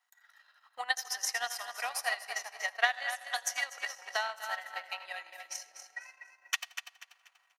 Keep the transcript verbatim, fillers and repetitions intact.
Una sucesión asombrosa de piezas teatrales han sido presentadas en el pequeño edificio.